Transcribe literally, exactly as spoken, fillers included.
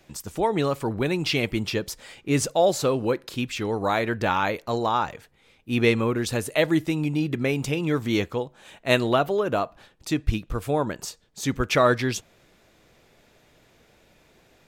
The formula for winning championships is also what keeps your ride or die alive. eBay Motors has everything you need to maintain your vehicle and level it up to peak performance. Superchargers,